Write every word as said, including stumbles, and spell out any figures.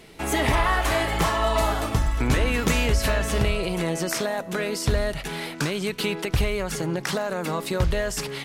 To have it all. May you be as fascinating as a slap bracelet. May you keep the chaos and the clutter off your desk.